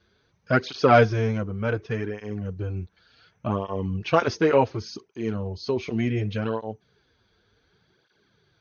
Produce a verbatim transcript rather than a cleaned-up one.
exercising, I've been meditating, I've been um, trying to stay off of, s- you know, social media in general.